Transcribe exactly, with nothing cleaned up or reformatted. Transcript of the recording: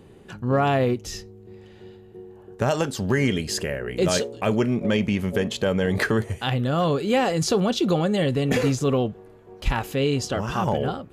Right. That looks really scary. It's, like, I wouldn't maybe even venture down there in Korea. I know. Yeah, and so once you go in there, then these little cafes start wow. popping up.